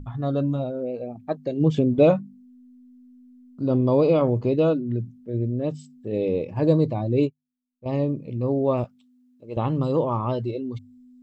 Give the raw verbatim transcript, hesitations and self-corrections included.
احنا لما حتى الموسم ده لما وقع وكده ال- الناس آه، هجمت عليه. فاهم اللي هو يا جدعان ما يقع عادي، ايه المشكلة؟